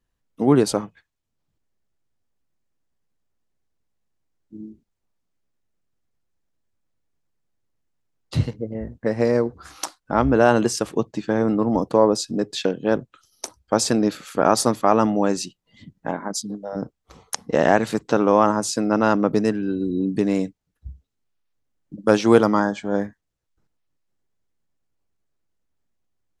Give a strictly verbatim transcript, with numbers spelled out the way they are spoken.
قول يا صاحبي. هاو. يا عم لا، انا لسه في اوضتي، فاهم؟ النور مقطوع بس النت شغال. حاسس اني في في- اصلا في عالم موازي. يعني حاسس ان أنا- يعني عارف انت اللي هو انا حاسس ان انا ما بين البنين. بجولة معايا شوية.